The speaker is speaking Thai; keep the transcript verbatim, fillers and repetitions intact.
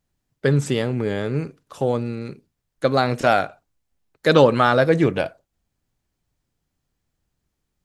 เป็นเสียงเหมือนคนกำลังจะกระโดดมาแล้วก็หยุดอะ